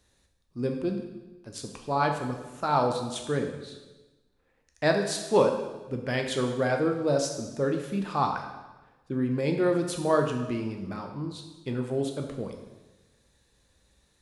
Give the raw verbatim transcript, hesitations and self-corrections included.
limpid and supplied from a thousand springs. At its foot, the banks are rather less than thirty feet high, the remainder of its margin being in mountains, intervals, and point.